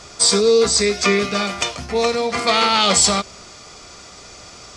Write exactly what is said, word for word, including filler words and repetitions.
sucedida por um falso